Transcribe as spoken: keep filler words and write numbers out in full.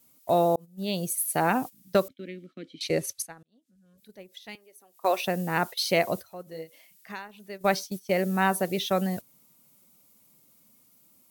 o miejsca, do których wychodzi się z psami. Tutaj wszędzie są kosze na psie odchody. Każdy właściciel ma zawieszony